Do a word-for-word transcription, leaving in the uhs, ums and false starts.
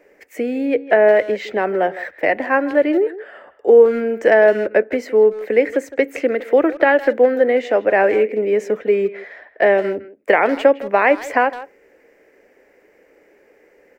Sie äh, ist nämlich Pferdehändlerin und ähm, etwas, wo vielleicht ein bisschen mit Vorurteilen verbunden ist, aber auch irgendwie so ein bisschen ähm, Traumjob-Vibes hat.